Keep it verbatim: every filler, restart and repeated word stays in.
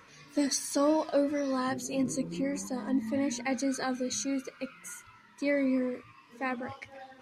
The sole overlaps and secures the unfinished edges of the shoe's exterior fabric.